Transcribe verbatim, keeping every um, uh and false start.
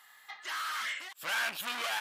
François!